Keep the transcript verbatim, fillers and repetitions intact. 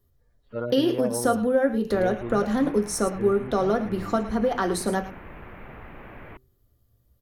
এই উৎসৱবোৰৰ ভিতৰত প্ৰধান উৎসৱবোৰ তলত বিশদভাৱে আলোচনা